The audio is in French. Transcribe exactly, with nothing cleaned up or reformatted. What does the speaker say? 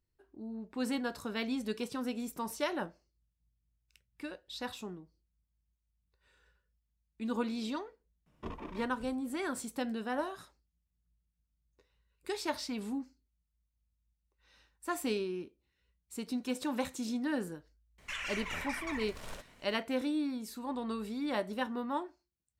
ou poser notre valise de questions existentielles. Que cherchons-nous? Une religion bien organisée, un système de valeurs? Que cherchez-vous? Ça, c'est, c'est une question vertigineuse. Elle est profonde et elle atterrit souvent dans nos vies à divers moments.